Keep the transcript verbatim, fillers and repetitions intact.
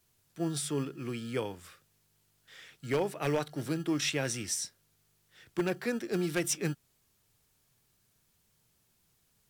punsul lui Iov. Iov a luat cuvântul și a zis: până când îmi veți